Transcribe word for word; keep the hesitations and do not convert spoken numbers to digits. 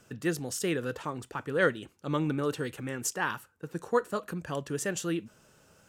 the dismal state of the Tong's popularity among the military command staff that the court felt compelled to essentially